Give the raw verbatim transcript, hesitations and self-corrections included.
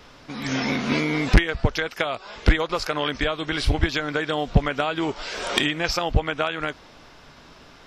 Prije početka, prije odlaska na olimpijadu bili smo ubeđeni da idemo po medalju i ne samo po medalju, nego